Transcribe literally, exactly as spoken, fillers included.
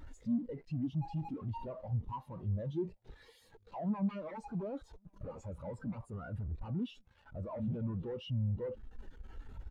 die Activision-Titel und ich glaube auch ein paar von Imagic auch nochmal rausgebracht. Oder was heißt rausgebracht, sondern einfach gepublished. Also auch wieder nur deutschen, deutschen